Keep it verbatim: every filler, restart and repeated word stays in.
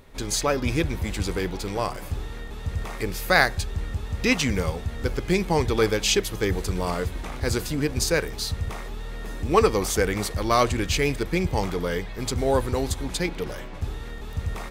and slightly hidden features of Ableton Live. In fact, did you know that the ping pong delay that ships with Ableton Live has a few hidden settings? One of those settings allows you to change the ping pong delay into more of an old school tape delay.